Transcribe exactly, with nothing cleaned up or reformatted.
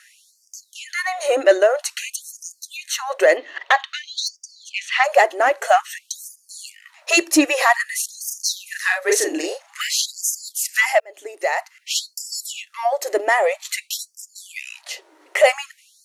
You leaving him alone to cater for the new children, and his hang at nightclubs with Heap T V had an association with her recently, where she says vehemently that she needs you all to the marriage to keep the marriage, claiming